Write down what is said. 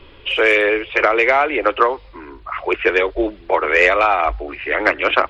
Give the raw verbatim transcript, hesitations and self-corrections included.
se, será legal y en otros, a juicio de Ocu, bordea la publicidad engañosa.